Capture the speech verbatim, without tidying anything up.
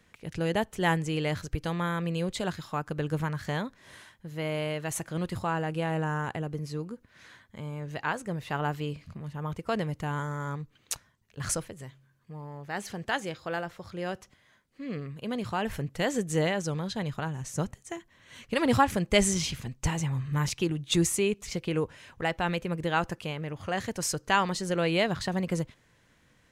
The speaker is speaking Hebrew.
את לא יודעת לאן זה ילך, אז פתאום המיניות שלך יכולה לקבל גוון אחר, והסקרנות יכולה להגיע אל הבן זוג, ואז גם אפשר להביא, כמו שאמרתי קודם, את ה... לחשוף את זה. ואז פנטזיה יכולה להפוך להיות, אם אני יכולה לפנטז את זה, אז זה אומר שאני יכולה לעשות את זה? כאילו אם אני יכולה לפנטז איזושהי פנטזיה ממש כאילו ג'וסית, שכאילו אולי פעם הייתי מגדירה אותה כמלוכלכת או סוטה או מה שזה לא יהיה, ועכשיו אני כזה,